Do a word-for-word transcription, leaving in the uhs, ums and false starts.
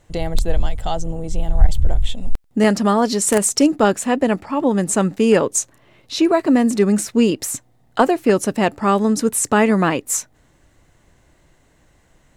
damage that it might cause in Louisiana rice production. The entomologist says stink bugs have been a problem in some fields. She recommends doing sweeps. Other fields have had problems with spider mites.